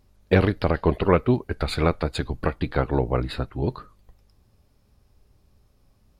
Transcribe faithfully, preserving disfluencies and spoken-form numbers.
Herritarrak kontrolatu eta zelatatzeko praktika globalizatuok?